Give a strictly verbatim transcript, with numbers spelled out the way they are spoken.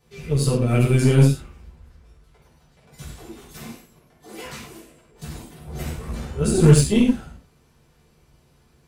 feel so bad for these guys. This is risky.